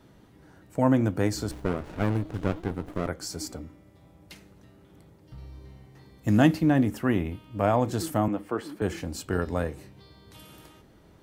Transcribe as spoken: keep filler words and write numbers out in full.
forming the basis for a highly productive aquatic system. In nineteen ninety-three, biologists found the first fish in Spirit Lake.